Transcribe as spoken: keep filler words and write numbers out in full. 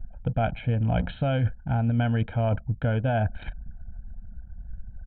the battery in like so, and the memory card will go there.